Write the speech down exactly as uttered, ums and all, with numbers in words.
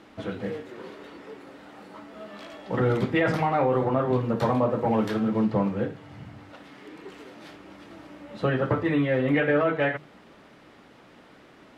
சொல்லிட்டு ஒரு வித்தியாசமான ஒரு உணர்வு இந்த படம் பார்த்தப்போ உங்களுக்கு இருந்திருக்குன்னு தோணுது. ஸோ இதை பற்றி நீங்கள் எங்கிட்ட ஏதாவது கேட்க